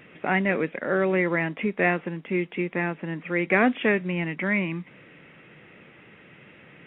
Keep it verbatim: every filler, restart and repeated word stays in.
I know it was early around two thousand two, two thousand three. God showed me in a dream